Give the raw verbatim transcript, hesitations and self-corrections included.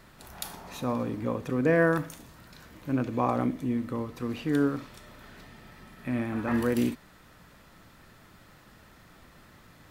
So you go through there, then at the bottom you go through here, and I'm ready.